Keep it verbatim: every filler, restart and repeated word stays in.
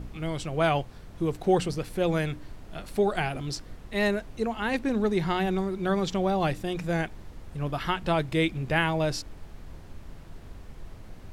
Nerlens Noel, who, of course, was the fill-in uh, for Adams. And, you know, I've been really high on Nerlens Noel. I think that, you know, the hot dog gate in Dallas,